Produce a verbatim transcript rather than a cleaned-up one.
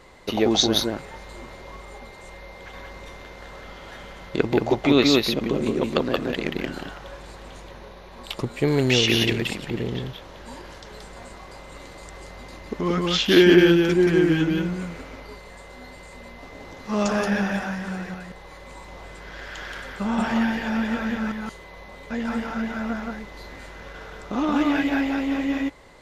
Якузы. Я бы купил себе ебаное время. Купи мне время. Вообще нет времени. Ай-яй-яй-яй. Ай-яй-яй-яй. Ай-яй-яй-яй. Ай-яй-яй-яй.